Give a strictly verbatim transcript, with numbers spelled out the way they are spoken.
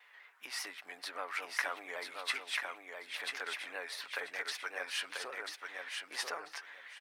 Istnieć między małżonkami a ich dziećmi. Święta rodzina jest tutaj najwspanialszym wzorem i stąd